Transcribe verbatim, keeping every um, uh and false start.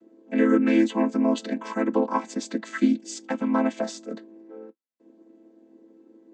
and it remains one of the most incredible artistic feats ever manifested.